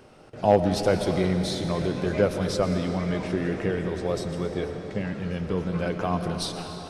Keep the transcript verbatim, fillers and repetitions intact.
All of these types of games, you know, they're, they're definitely something that you want to make sure you're carrying those lessons with you and then building that confidence.